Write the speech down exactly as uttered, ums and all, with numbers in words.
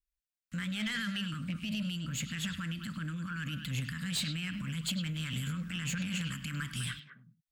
Mañana domingo, pipirimingo, se casa Juanito con un golorito, se caga y se mea por la chimenea, le rompe las ollas a la tía María.